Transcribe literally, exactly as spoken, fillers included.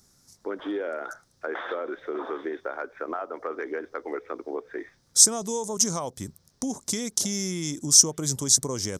Bom dia, a senhora e senhores ouvintes da Rádio Senado. É um prazer grande estar conversando com vocês. Senador Waldir Raupp, por que que o senhor apresentou esse projeto?